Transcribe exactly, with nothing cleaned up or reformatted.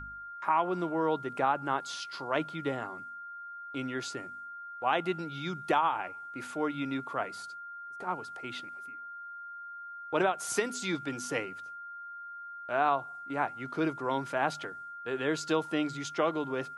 How in the world did God not strike you down in your sin? Why didn't you die before you knew Christ? Because God was patient with you. What about since you've been saved? Well, yeah, you could have grown faster. There's still things you struggled with